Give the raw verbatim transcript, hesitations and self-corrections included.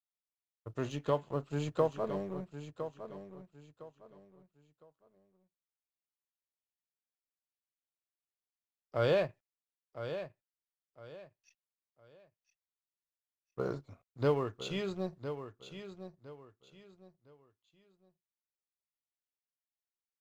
Vai prejudicar, vai prejudicar o Flamengo, vai prejudicar o Flamengo, vai prejudicar o Flamengo, vai prejudicar o Flamengo. Ah é? Ah é? Ah é? Ah é? Léo Ortiz, né? Léo Ortiz, né? Léo Ortiz, né? Léo Ortiz, né?